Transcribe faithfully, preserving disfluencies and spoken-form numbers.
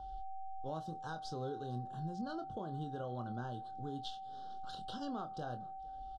Well, I think absolutely, and, and there's another point here that I want to make, which like it came up, Dad,